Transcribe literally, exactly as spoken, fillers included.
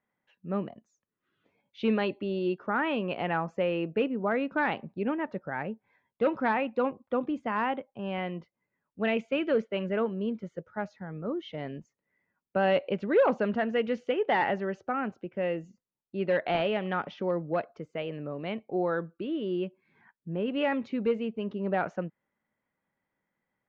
moments. She might be crying and I'll say, baby, why are you crying? You don't have to cry. Don't cry. Don't, don't be sad. And when I say those things, I don't mean to suppress her emotions, but it's real. Sometimes I just say that as a response because either A, I'm not sure what to say in the moment, or B, maybe I'm too busy thinking about something